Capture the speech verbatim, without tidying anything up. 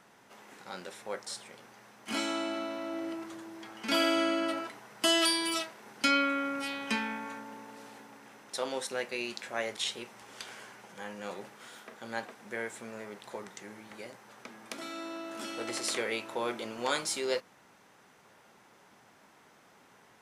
on the fourth string. It's almost like a triad shape. I don't know. I'm not very familiar with chord theory yet. So this is your A chord, and once you let